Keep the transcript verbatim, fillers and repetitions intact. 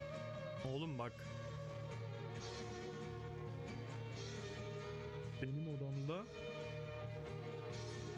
Oğlum bak. Benim odamda